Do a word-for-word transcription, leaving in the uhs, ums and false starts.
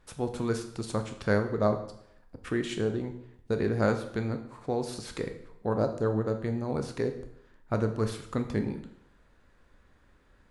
possible to listen to such a tale without appreciating that it has been a close escape, or that there would have been no escape had the blizzard continued.